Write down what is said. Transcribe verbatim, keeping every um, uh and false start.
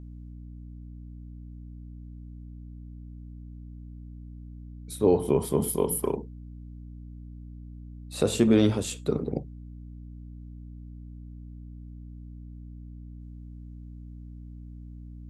そうそうそうそうそう。久しぶりに走ったのでも。